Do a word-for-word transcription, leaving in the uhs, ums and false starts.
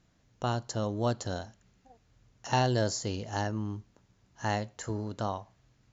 Butterwater, Alice and I two道